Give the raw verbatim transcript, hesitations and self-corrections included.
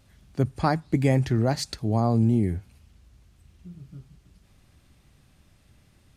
The pipe began to rust while new.